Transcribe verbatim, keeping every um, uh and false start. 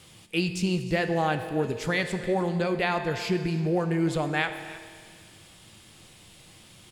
eighteenth deadline for the transfer portal. No doubt there should be more news on that